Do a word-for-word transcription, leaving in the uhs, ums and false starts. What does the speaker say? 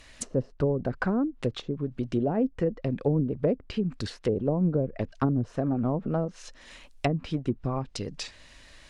Princess told the Count that she would be delighted and only begged him to stay longer at Anna Semyonovna's, and he departed.